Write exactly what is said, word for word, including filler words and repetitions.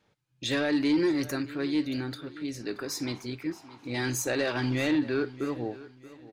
Géraldine est employée d'une entreprise de cosmétiques et a un salaire annuel de euros.